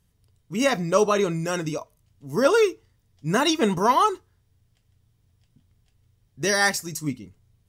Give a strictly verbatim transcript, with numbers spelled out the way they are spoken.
We have nobody on none of the... Really? Not even Braun? They're actually tweaking.